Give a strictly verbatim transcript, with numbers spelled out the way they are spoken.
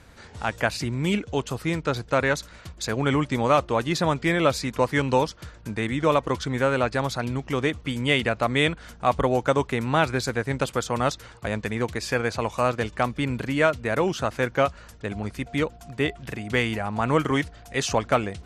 a casi mil ochocientas hectáreas, según el último dato. Allí se mantiene la situación dos debido a la proximidad de las llamas al núcleo de Piñeira. También ha provocado que más de setecientas personas hayan tenido que ser desalojadas del camping Ría de Arousa, cerca del municipio de Ribeira. Manuel Ruiz es su alcalde.